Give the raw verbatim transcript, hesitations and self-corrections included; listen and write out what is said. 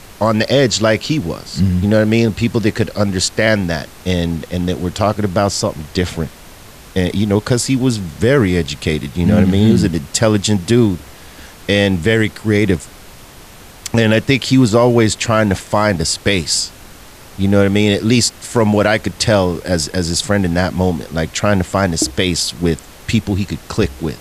on the edge like he was. Mm-hmm. You know what I mean? People that could understand that and and that we're talking about something different. And you know, because he was very educated. You know mm-hmm. what I mean? He was an intelligent dude and very creative. And I think he was always trying to find a space. You know what I mean? At least from what I could tell as as his friend in that moment, like trying to find a space with people he could click with.